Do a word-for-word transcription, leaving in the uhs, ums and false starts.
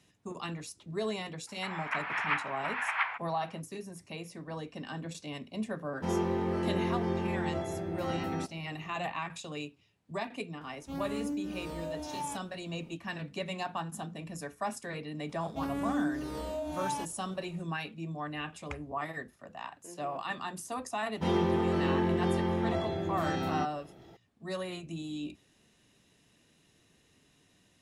who under, really understand multipotentialites, or like in Susan's case, who really can understand introverts, can help parents really understand how to actually recognize what is behavior that's just somebody maybe kind of giving up on something because they're frustrated and they don't want to learn, versus somebody who might be more naturally wired for that. Mm-hmm. So I'm, I'm so excited that you're doing that, and that's a critical part of really the